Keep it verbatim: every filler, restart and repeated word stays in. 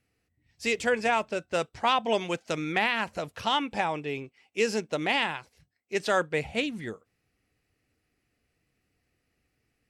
See, it turns out that the problem with the math of compounding isn't the math, it's our behavior.